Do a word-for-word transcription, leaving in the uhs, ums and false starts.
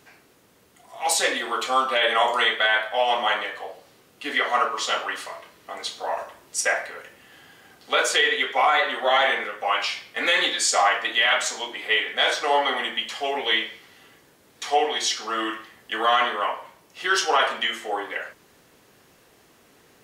I'll send you a return tag and I'll bring it back all on my nickel. Give you a one hundred percent refund on this product. It's that good. Let's say that you buy it and you ride in it a bunch, and then you decide that you absolutely hate it. And that's normally when you'd be totally, totally screwed. You're on your own. Here's what I can do for you there.